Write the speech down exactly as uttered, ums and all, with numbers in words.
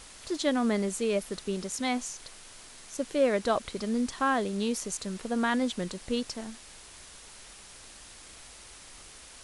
The gentleman Ezias had been dismissed. Sophia adopted an entirely new system for the management of Peter.